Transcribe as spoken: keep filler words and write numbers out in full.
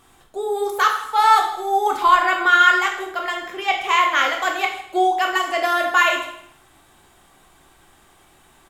กูซัฟเฟอร์กูทรมานและกูกำลังเครียดแค่ไหนแล้วตอนนี้กูกำลังจะเดินไป